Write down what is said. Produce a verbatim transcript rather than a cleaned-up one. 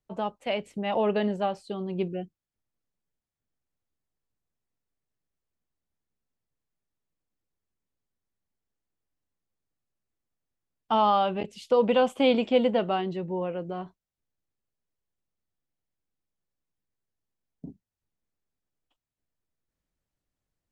adapte etme, organizasyonu gibi. Aa, evet işte o biraz tehlikeli de bence bu arada.